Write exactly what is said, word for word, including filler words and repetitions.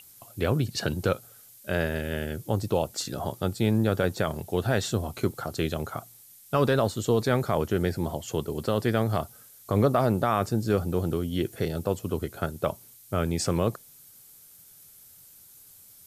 聊里程的，呃，忘记多少集了哈。那今天要再讲国泰世华 Cube 卡这一张卡。那我得老实说，这张卡我觉得没什么好说的。我知道这张卡广告打很大，甚至有很多很多业配，然后到处都可以看得到。呃，你什么